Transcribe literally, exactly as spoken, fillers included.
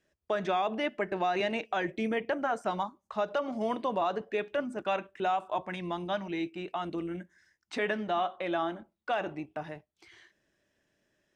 पंजाब के पटवारियों ने अल्टीमेटम का समा खत्म होने तो बाद कैप्टन सरकार खिलाफ अपनी मंगां नूं लेके आंदोलन छेड़न का ऐलान कर दिता है।